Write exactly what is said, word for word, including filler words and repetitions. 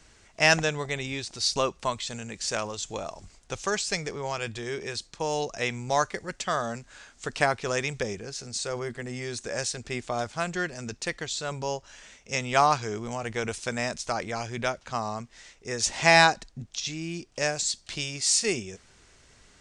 And then we're going to use the slope function in Excel as well. The first thing that we want to do is pull a market return for calculating betas, and so we're going to use the S and P five hundred, and the ticker symbol in Yahoo, we want to go to finance dot yahoo dot com, is H A T G S P C.